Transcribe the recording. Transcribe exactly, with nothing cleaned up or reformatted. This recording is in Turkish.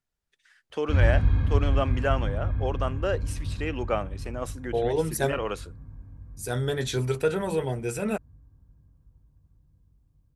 Torino'ya, Torino'dan Milano'ya, oradan da İsviçre'ye, Lugano'ya. Seni asıl götürmek Oğlum istediğim yer sen orası. sen beni çıldırtacaksın o zaman desene.